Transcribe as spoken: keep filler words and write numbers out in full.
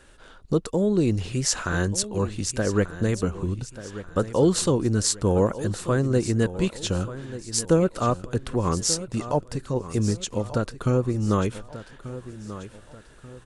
not only in his hands or his direct neighborhood, but also in a store and finally in a picture, stirred up at once the optical image of that curving knife.